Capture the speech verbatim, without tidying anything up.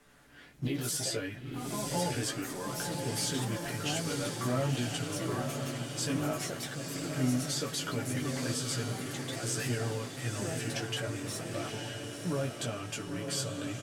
Needless to say, all his good work will soon be pitched by that Grand Duke of Edinburgh, Saint Patrick, who subsequently replaces him as the hero in all future tellings of the battle, right down to Reek Sunday.